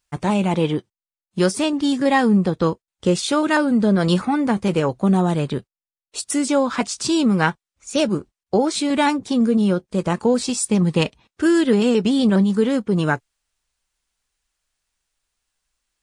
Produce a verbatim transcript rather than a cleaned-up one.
与えられる。予選リーグラウンドと決勝ラウンドのにほん立てで行われる。出場はちチームがセブ、欧州ランキングによって蛇行システムでプール エービー のにグループに分